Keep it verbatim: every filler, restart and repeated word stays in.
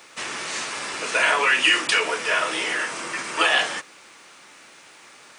What the hell are you doing down here? Well,